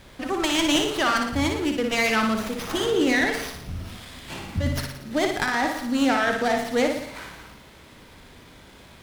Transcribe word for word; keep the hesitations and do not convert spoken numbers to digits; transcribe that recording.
wonderful man named Jonathan. We've been married almost sixteen years. But with us, we are blessed with